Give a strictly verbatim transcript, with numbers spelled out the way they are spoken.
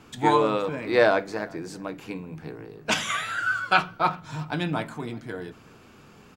wrong thing. Yeah, exactly. This is my king period. I'm in my queen period.